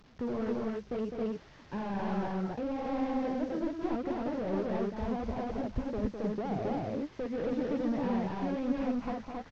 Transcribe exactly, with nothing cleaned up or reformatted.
store or safety. Um, and this is just like a photo that I got a picture today. So if you're interested in uh, doing high-tech